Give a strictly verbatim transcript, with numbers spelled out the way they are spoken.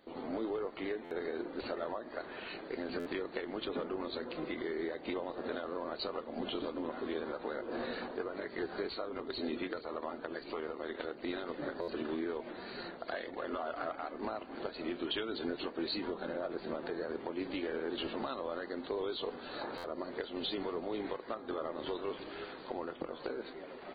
muy buenos clientes de Salamanca, en el sentido que hay muchos alumnos aquí, y aquí vamos a tener una charla con muchos alumnos que vienen de afuera, de manera que ustedes saben lo que significa Salamanca en la historia de América Latina, lo que ha contribuido a, bueno, a, a armar las instituciones en nuestros principios generales en materia de política y de derechos humanos, ¿verdad? Que en todo eso Salamanca es un símbolo muy importante para nosotros, como lo es para ustedes.